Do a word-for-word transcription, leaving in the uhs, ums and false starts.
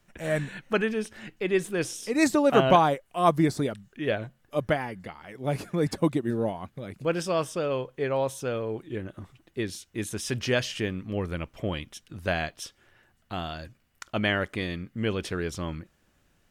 And but it is it is this it is delivered uh, by obviously a yeah a bad guy. Like like don't get me wrong. Like but it's also it also you know is is the suggestion more than a point that uh, American militarism